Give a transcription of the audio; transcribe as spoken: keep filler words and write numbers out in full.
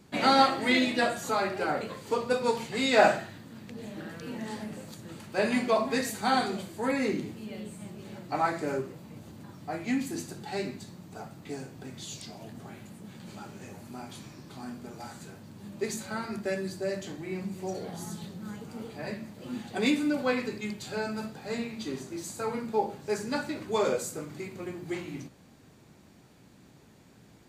Can't read upside down. Put the book here. Then you've got this hand free. And I go, I use this to paint that good, big, strong brain. My little mouse who climbed the ladder. This hand then is there to reinforce. Okay? And even the way that you turn the pages is so important. There's nothing worse than people who read